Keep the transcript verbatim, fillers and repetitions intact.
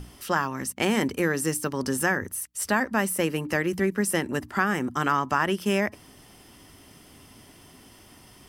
flowers, and irresistible desserts. Start by saving thirty-three percent with Prime on all body care.